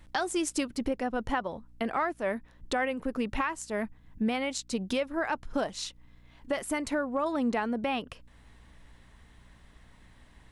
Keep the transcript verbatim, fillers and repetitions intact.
Elsie stooped to pick up a pebble, and Arthur, darting quickly past her, managed to give her a push that sent her rolling down the bank.